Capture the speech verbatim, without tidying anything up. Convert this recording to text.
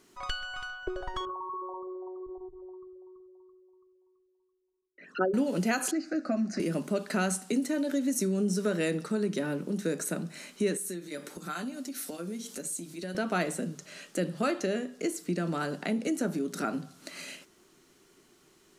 Hallo und herzlich willkommen zu Ihrem Podcast Interne Revision souverän, kollegial und wirksam. Hier ist Silvia Puhani und ich freue mich, dass Sie wieder dabei sind. Denn heute ist wieder mal ein Interview dran.